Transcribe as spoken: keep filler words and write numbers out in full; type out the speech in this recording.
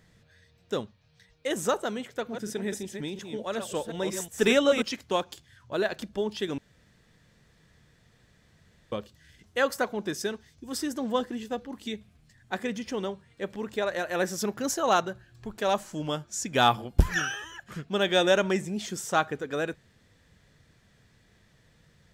Então, exatamente o que está acontecendo recentemente com, olha só, uma estrela do TikTok. Olha a que ponto chegamos. É o que está acontecendo e vocês não vão acreditar por quê. Acredite ou não, é porque ela, ela está sendo cancelada porque ela fuma cigarro. Mano, a galera mais enche o saco, a galera...